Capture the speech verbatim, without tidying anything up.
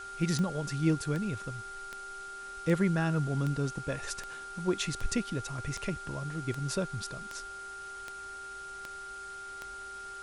He does not want to yield to any of them. Every man and woman does the best of which his particular type is capable under a given circumstance.